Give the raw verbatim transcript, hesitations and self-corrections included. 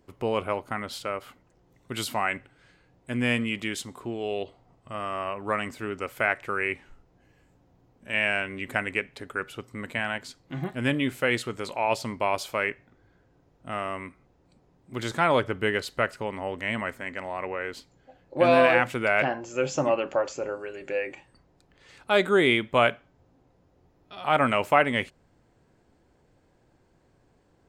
bullet hell kind of stuff, which is fine. And then you do some cool uh, running through the factory, and you kind of get to grips with the mechanics. Mm-hmm. And then you face with this awesome boss fight, um, which is kind of like the biggest spectacle in the whole game, I think, in a lot of ways. Well, and then after that, depends. There's some other parts that are really big. I agree, but I don't know. Fighting a